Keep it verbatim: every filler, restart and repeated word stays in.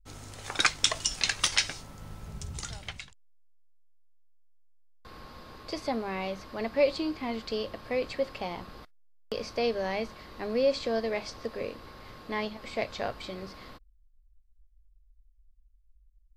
To summarise, when approaching a casualty, approach with care. Stabilise and reassure the rest of the group. Now you have stretcher options.